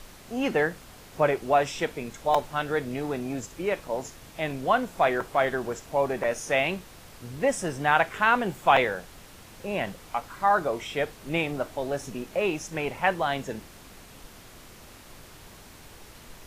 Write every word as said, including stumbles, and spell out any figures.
either, but it was shipping twelve hundred new and used vehicles, and one firefighter was quoted as saying, "This is not a common fire." And a cargo ship named the Felicity Ace made headlines in